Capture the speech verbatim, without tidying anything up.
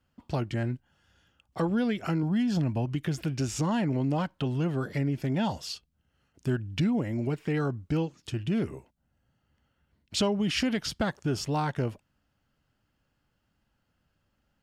plugged in are really unreasonable because the design will not deliver anything else. They're doing what they are built to do. So we should expect this lack of